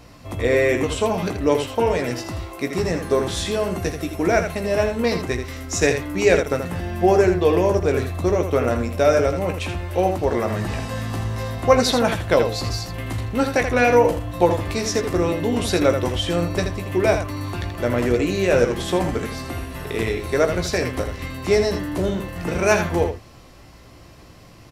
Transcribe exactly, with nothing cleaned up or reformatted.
Eh, los, los jóvenes que tienen torsión testicular generalmente se despiertan por el dolor del escroto en la mitad de la noche o por la mañana. ¿Cuáles son las causas? No está claro por qué se produce la torsión testicular. La mayoría de los hombres eh, que la presentan tienen un rasgo